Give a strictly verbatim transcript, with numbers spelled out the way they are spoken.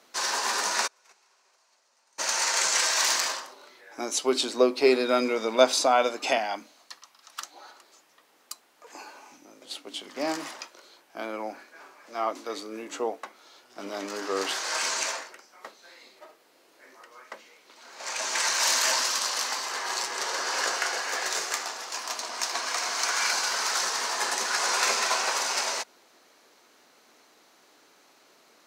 That switch is located under the left side of the cab. Switch it again, and it'll now it does the neutral and then reverse.